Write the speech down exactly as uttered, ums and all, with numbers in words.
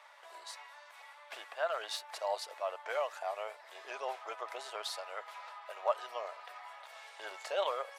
Pete Panneries tells about a bear encounter in the Eagle River Visitor Center and what he learned. Nita Taylor